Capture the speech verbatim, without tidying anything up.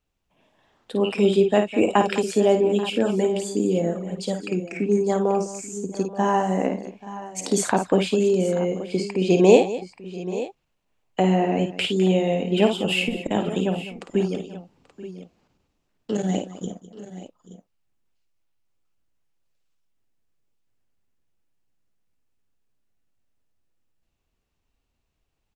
Donc heu, j'ai pas pu apprécier la nourriture même si, heu, on va dire que culinairement c'était pas, heu, ce qui se rapprochait, heu, de ce que j'aimais. Heu et puis, heu, les gens sont super bruyants, bruyants. Ouais.